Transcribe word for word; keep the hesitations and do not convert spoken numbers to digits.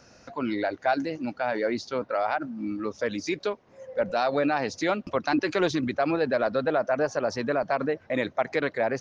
con el alcalde, nunca se había visto trabajar, los felicito, verdad, buena gestión. Importante que los invitamos desde las dos de la tarde hasta las seis de la tarde en el Parque Recrear